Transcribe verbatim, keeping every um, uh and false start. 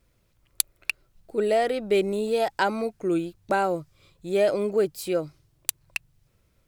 Kuleri beni ye amuk lui kpao ye ngwecio.